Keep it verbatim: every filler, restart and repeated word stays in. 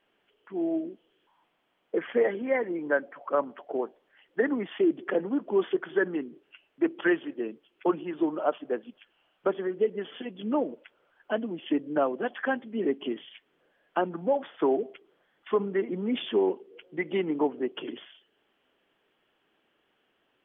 to a fair hearing and to come to court. Then we said, can we cross-examine the president on his own affidavit? But the judges said no. And we said, no, that can't be the case. And more so, from the initial beginning of the case,